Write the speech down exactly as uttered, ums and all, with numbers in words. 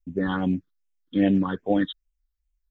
down in my points.